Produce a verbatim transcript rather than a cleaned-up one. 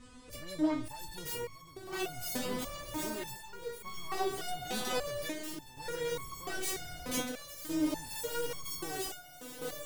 Everyone Vikings are